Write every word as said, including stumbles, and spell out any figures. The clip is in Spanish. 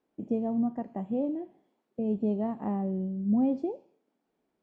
llega uno a Cartagena, eh, llega al muelle